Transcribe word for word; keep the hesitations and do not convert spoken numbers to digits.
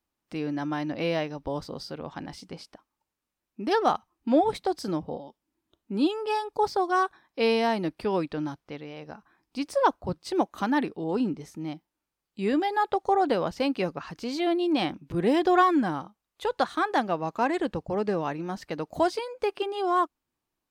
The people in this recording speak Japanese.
っていう名前の エーアイ が暴走するお話でした。では、もう一つの方。人間こそが エーアイ の脅威となっている映画。実はこっちもかなり多いんですね。有名なところではせんきゅうひゃくはちじゅうにねん、ブレードランナー。ちょっと判断が分かれるところではありますけど、個人的には